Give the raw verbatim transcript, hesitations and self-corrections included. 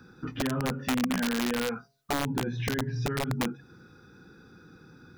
Gallatin Area School District serves the town.